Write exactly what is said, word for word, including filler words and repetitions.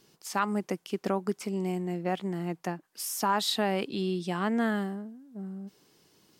Самые такие трогательные, наверное, это Саша и Яна.